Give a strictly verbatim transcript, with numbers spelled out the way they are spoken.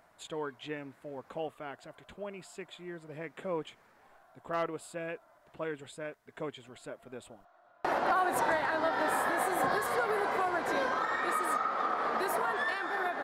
Historic gym for Colfax. After twenty-six years of the head coach, the crowd was set, the players were set, the coaches were set for this one. Oh, it's great. I love this. This is, this is what we look forward to. This is this one and Blue Ribbon.